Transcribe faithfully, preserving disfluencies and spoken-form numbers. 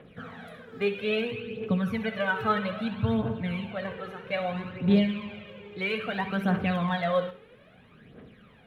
de que, como siempre he trabajado en equipo, me dedico a las cosas que hago bien, le dejo las cosas que hago mal a otros.